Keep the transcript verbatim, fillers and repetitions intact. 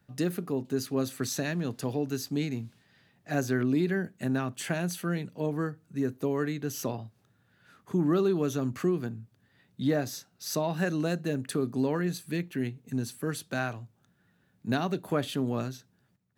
difficult this was for Samuel to hold this meeting as their leader and now transferring over the authority to Saul, who really was unproven. Yes, Saul had led them to a glorious victory in his first battle. Now the question was,